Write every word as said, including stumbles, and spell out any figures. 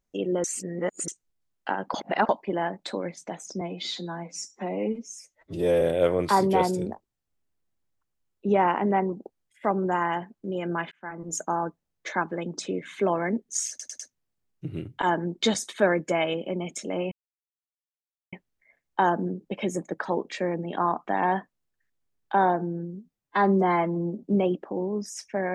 listen, it's uh, quite a popular tourist destination, I suppose. Yeah, everyone's and suggested. Then, yeah, and then from there, me and my friends are traveling to Florence, mm-hmm. um, just for a day in Italy, um, because of the culture and the art there. Um, and then Naples for